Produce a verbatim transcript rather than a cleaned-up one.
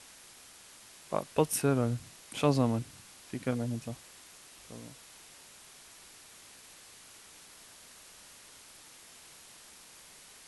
Pá, pode ser, olha. Tchauzão, mano. Fica bem então. Tchauzão.